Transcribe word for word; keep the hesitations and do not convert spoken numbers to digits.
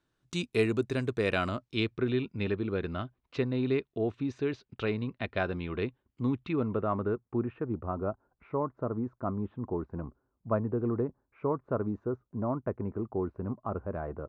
നൂറ്റിയെഴുപത്തിരണ്ട് പേരാണ് ഏപ്രിലിൽ നിലവിൽ വരുന്ന ചെന്നൈയിലെ ഓഫീസേഴ്സ് ട്രെയിനിംഗ് അക്കാദമിയുടെ നൂറ്റിയൊൻപതാമത് പുരുഷ വിഭാഗ ഷോർട്ട് സർവീസ് കമ്മീഷൻ കോഴ്സിനും വനിതകളുടെ ഷോർട്ട് സർവീസസ് നോൺ ടെക്നിക്കൽ കോഴ്സിനും അർഹരായത്.